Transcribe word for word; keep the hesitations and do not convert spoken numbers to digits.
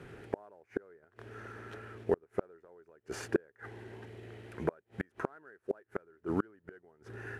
spot I'll show you, where the feathers always like to stick. But these primary flight feathers, the really big ones,